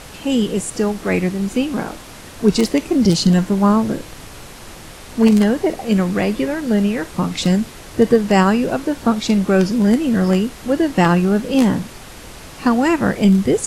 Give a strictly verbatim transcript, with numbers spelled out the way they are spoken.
k is still greater than zero, which is the condition of the while loop. We know that in a regular linear function that the value of the function grows linearly with a value of n. However, in this